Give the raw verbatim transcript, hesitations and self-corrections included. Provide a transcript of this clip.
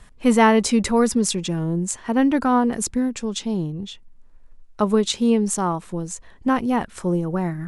His attitude towards Mister Jones had undergone a spiritual change, of which he himself was not yet fully aware.